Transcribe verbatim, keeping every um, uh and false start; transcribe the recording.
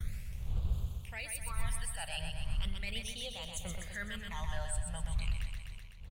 Price warms the setting, and many key events from Herman Melville's Moby Dick.